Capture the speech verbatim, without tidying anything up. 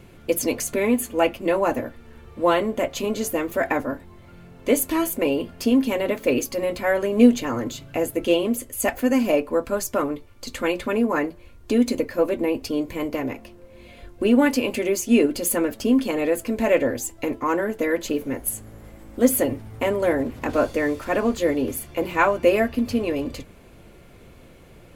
It's an experience like no other, one that changes them forever. This past May, Team Canada faced an entirely new challenge as the Games set for The Hague were postponed to twenty twenty-one due to the covid nineteen pandemic. We want to introduce you to some of Team Canada's competitors and honor their achievements. Listen and learn about their incredible journeys and how they are continuing to